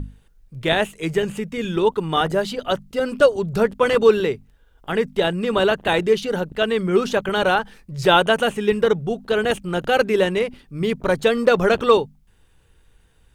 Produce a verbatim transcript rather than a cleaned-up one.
Gas एजन्सीतील लोक माझ्याशी अत्यंत उद्धटपणे बोलले आणि त्यांनी मला कायदेशीर हक्काने मिळू शकणारा जादाचा सिलिंडर बुक करण्यास नकार दिल्याने मी प्रचंड भडकलो.